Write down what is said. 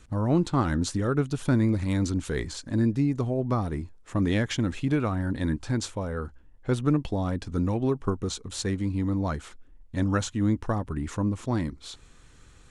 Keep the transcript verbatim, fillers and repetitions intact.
our own times, the art of defending the hands and face, and indeed the whole body, from the action of heated iron and intense fire, has been applied to the nobler purpose of saving human life and rescuing property from the flames.